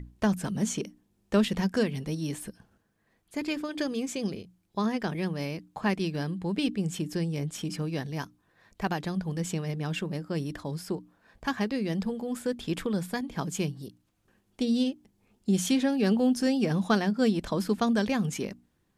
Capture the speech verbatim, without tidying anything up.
到怎么写都是他个人的意思。在这封证明信里，王海港认为快递员不必摒弃尊严祈求原谅，他把张彤的行为描述为恶意投诉，他还对圆通公司提出了三条建议。第一，以牺牲员工尊严换来恶意投诉方的谅解，